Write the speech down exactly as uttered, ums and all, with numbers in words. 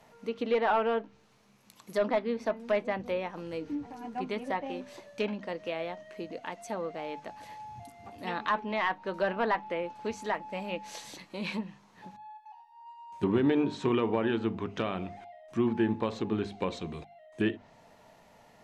देखि लिएर और जोंका की सब पहचानते हैं। हमने विदेश जाके ट्रेनिंग करके आया, फिर अच्छा हो गया। तो आपने आपको गर्व लगता है, खुश लगते हैं। The women solar warriors of Bhutan prove the impossible is possible. They